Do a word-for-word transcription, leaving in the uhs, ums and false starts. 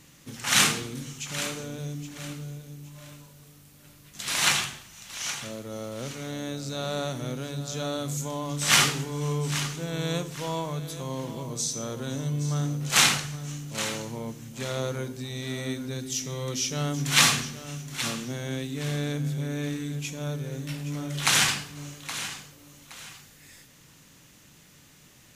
شرر زهر جفا سوخته با تو سر من، آب گردیده چوشم همه پیکر من.